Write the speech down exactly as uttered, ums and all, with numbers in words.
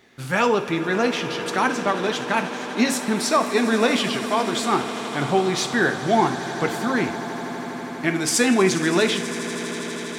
Developing relationships. God is about relationships. God is himself in relationship. Father, Son, and Holy Spirit. One, but three. And in the same way, he's in relationship